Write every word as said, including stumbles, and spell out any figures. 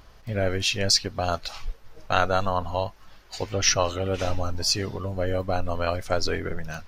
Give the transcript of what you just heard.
این روشی است که بعداً آنها خود را شاغل در مهندسی علوم و یا برنامه‌های فضایی ببینند.